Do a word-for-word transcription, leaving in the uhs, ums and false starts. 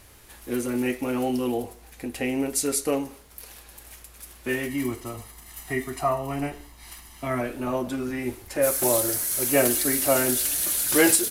is I make my own little containment system baggie with a paper towel in it. Alright, now I'll do the tap water. Again, three times. Rinse it.